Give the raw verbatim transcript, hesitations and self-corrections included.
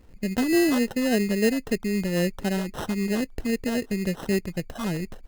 The bunny uncle and the little kitten boy cut out some red paper in the shape of a kite